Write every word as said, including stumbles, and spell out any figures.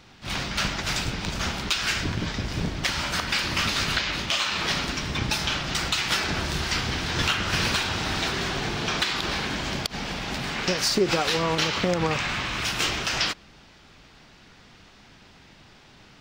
Can't see it that well in the camera.